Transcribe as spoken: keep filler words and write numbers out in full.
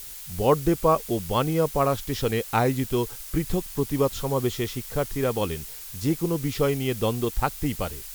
বড়ডেপা ও বানিয়াপাড়া স্টেশনে আয়োজিত পৃথক প্রতিবাদ সমাবেশে শিক্ষার্থীরা বলেন, যে কোনো বিষয় নিয়ে দ্বন্দ্ব থাকতেই পারে